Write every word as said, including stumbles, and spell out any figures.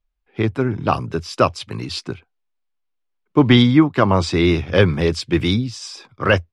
heter landets statsminister. På bio kan man se ömhetsbevis, rätt